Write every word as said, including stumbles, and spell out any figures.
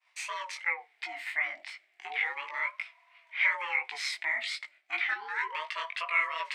Seeds are different in how they look, how they are dispersed, and how long they take to grow into.